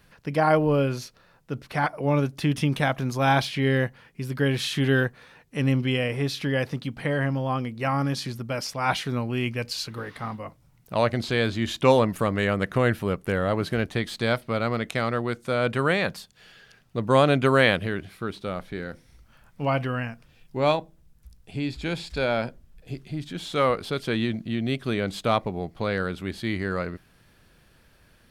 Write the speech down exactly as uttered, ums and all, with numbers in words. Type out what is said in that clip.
The guy was the cap, one of the two team captains last year. He's the greatest shooter in N B A history. I think you pair him along with Giannis, who's the best slasher in the league. That's just a great combo. All I can say is you stole him from me on the coin flip there. I was going to take Steph, but I'm going to counter with uh, Durant. LeBron and Durant here first off here. Why Durant? Well, he's just uh, he, he's just so such a un- uniquely unstoppable player as we see here. I,